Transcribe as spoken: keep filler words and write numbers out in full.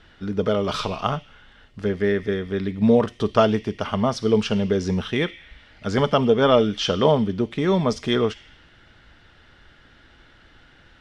לדבר על הכרעה ו- ו- ו- ולגמור טוטלית את החמאס, ולא משנה באיזה מחיר. אז אם אתה מדבר על שלום ודו-קיום, אז כאילו